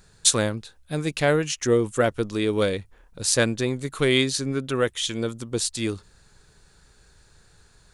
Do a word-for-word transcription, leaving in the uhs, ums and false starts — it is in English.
slammed, and the carriage drove rapidly away, ascending the quays in the direction of the Bastille.